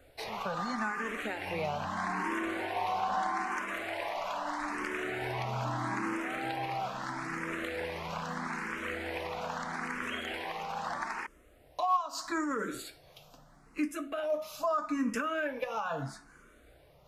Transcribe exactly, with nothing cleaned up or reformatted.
For Leonardo DiCaprio. Oscars! It's about fucking time, guys!